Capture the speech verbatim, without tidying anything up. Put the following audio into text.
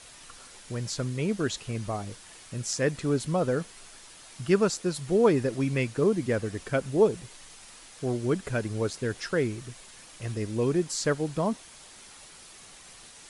when some neighbors came by and said to his mother, "Give us this boy that we may go together to cut wood," for wood cutting was their trade, and they loaded several donkeys.